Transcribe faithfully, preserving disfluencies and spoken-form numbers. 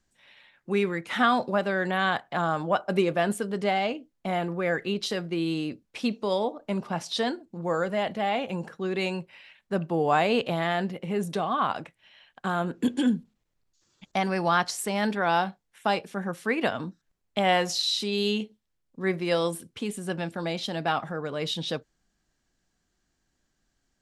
We recount whether or not um, what the events of the day and where each of the people in question were that day, including the boy and his dog. Um, and we watch Sandra fight for her freedom as she reveals pieces of information about her relationship